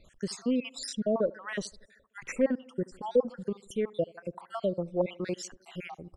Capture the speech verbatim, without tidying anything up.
The sleeves, small at the wrist, are trimmed with gold and blue material and a quilling of white lace at the hand.